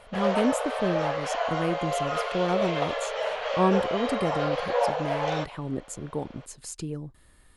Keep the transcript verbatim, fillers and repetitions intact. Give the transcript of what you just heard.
Now against the four lovers arrayed themselves four other knights, armed altogether in coats of mail and helmets and gauntlets of steel.